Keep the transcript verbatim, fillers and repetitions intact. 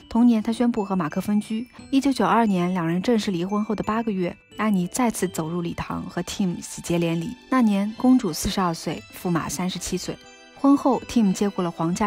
同年，他宣布和马克分居。一九九二年，两人正式离婚后的八个月，安妮再次走入礼堂和 Tim 喜结连理。那年，公主四十二岁，驸马三十七岁。婚后 ，Tim 接过了皇家